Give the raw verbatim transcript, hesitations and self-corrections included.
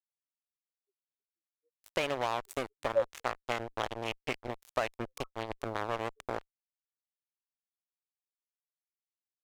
It's been a while since Donald Trump and Vladimir Putin have spoken to me with the Mueller report.